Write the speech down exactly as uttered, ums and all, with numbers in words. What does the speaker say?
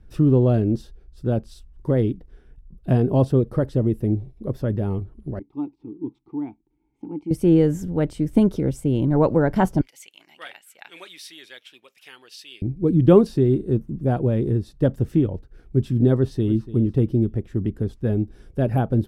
through the lens, so that's great. And also it corrects everything upside down. Right. So it looks correct. So what you see is what you think you're seeing, or what we're accustomed to seeing, I right. guess. Yeah. And what you see is actually what the camera is seeing. What you don't see it, that way is depth of field, which you never see when you're taking a picture, because then that happens